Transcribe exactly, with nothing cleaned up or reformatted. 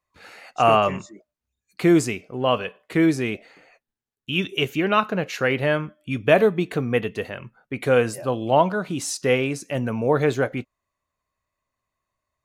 Um, Kuzi, love it. Kuzi, you if you're not going to trade him, you better be committed to him, because yeah. the longer he stays and the more his reputation